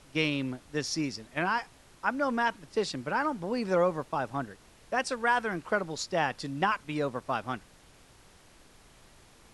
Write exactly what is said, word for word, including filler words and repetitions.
game this season. And I, I'm no mathematician, but I don't believe they're over five hundred. That's a rather incredible stat to not be over five hundred.